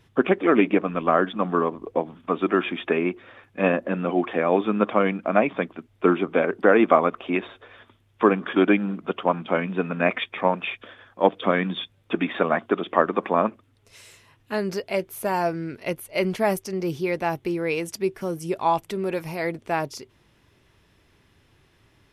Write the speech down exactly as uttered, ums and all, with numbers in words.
particularly given the large number of, of visitors who stay uh, in the hotels in the town. And I think that there's a very, very valid case for including the Twin Towns in the next tranche of towns to be selected as part of the plan. And it's um it's interesting to hear that be raised, because you often would have heard that